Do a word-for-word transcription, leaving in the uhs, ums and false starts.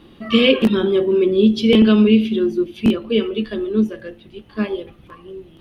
Te impamyabumenyi y'ikirenga muri Filozofi yakuye muri Kaminuza Gatolika ya Louvain.